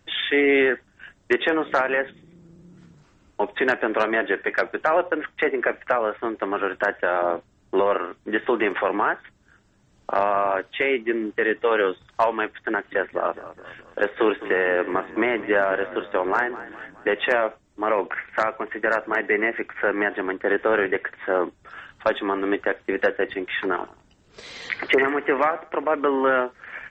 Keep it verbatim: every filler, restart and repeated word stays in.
Și de ce nu s-a ales opțiunea pentru a merge pe capitală? Pentru că cei din capitală sunt în majoritatea lor destul de informați. Cei din teritoriu au mai puțin acces la resurse mass media, resurse online. De aceea, mă rog, s-a considerat mai benefic să mergem în teritoriu decât să facem anumite activități aici în Chișinău. Ce ne-a motivat, probabil,